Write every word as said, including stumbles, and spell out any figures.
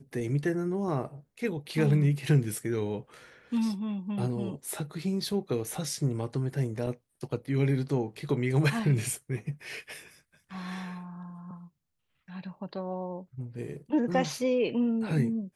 ってみたいなのは結構気軽にいうん。けるんですけど、うん、うん、うん、うあの、ん。作品紹介を冊子にまとめたいんだとかって言われると結構身構えるんではい。すよね。ああ、なるほど。なので、難うん、しい。うん、はい。うん。